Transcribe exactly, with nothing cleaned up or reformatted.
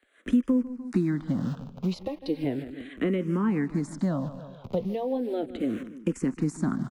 People feared him, respected him, and admired his skill, but no one loved him except his son.